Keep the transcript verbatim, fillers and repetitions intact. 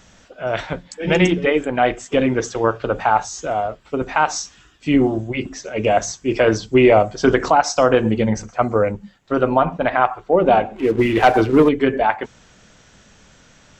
uh, many days and nights getting this to work for the past uh, for the past few weeks, I guess, because we uh, so the class started in the beginning of September, and for the month and a half before that, you know, we had this really good back and